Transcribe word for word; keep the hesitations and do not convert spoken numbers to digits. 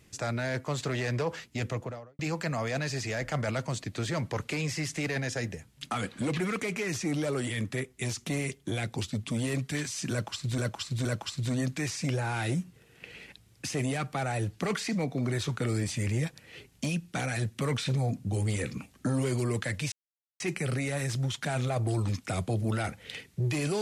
Están eh, construyendo y el procurador dijo que no había necesidad de cambiar la Constitución. ¿Por qué insistir en esa idea? A ver, lo primero que hay que decirle al oyente es que la constituyente, la, constitu, la, constitu, la constituyente, si la hay, sería para el próximo Congreso que lo decidiría y para el próximo gobierno. Luego, lo que aquí se querría es buscar la voluntad popular. ¿De dónde?